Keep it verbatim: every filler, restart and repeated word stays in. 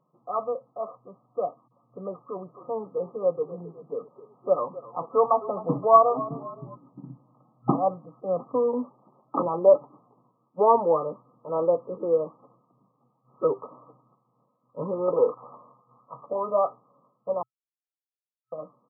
other extra steps to make sure we clean the hair that we need to do. So I fill my tank with water, I add the shampoo, and I let warm water, and I let the hair soak. And here it is. I pour it up, and I